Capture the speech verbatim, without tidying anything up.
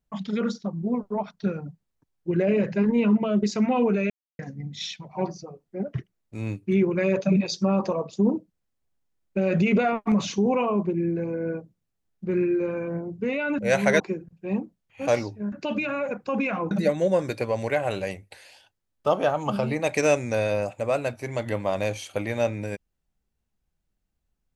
رحت غير اسطنبول، رحت ولاية تانية هم بيسموها ولاية، يعني مش محافظة كده. امم. في ولاية تانية اسمها طرابزون. آه، دي بقى مشهورة بال بال ب- يعني هي البيضة حاجات. كده، فاهم؟ بس حلو. يعني الطبيعة الطبيعة دي وكده. عموما بتبقى مريحة للعين. طب يا عم، خلينا كده ن... احنا بقالنا كتير ما اتجمعناش، خلينا